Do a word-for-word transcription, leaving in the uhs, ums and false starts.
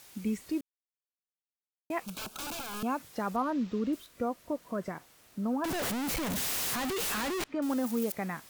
ᱪᱟᱵᱟᱣᱟᱱ ᱫᱩᱨᱤᱵ ᱥᱴᱚᱠ ᱠᱚ ᱠᱷᱚᱡᱟ ᱱᱚᱣᱟ ᱫᱚ ᱤᱧ ᱴᱷᱮᱱ ᱟᱹᱰᱤ ᱟᱹᱲᱤᱥ ᱜᱮ ᱢᱚᱱᱮ ᱦᱩᱭ ᱟᱠᱟᱱᱟ